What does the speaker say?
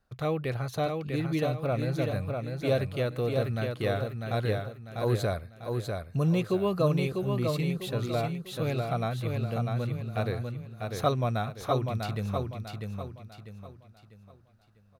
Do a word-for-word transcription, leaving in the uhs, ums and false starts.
मख'जाथाव देरहासार लिरबिदांफोरानो जादों प्यार किया तो डरना क्या आरो औजार, मोन्नैखौबो गावनि उन्दैसिन फिसाज्ला सहेल खानआ दिहुनदोंमोन आरो सलमानआ फाव दिन्थिदोंमोन।